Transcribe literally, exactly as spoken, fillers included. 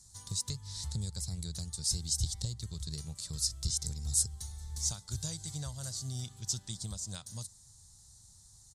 として富岡産業団地を整備していきたいということで目標を設定しております。さあ具体的なお話に移っていきますが、ま